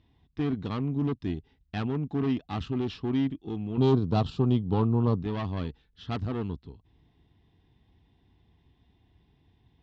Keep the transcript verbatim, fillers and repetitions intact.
তের গানগুলোতে এমন করেই আসলে শরীর ও মনের দার্শনিক বর্ণনা দেওয়া হয় সাধারণত।